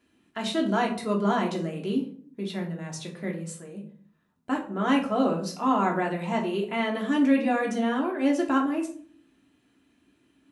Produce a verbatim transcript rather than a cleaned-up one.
"I should like to oblige a lady," returned the master courteously, "but my clothes are rather heavy, and a hundred yards an hour is about my